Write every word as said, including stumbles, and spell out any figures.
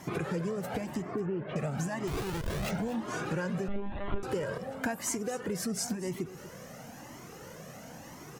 проходила в пятницу вечером в зале перед очагом Рандеву. Как всегда, присутствовали офицеры.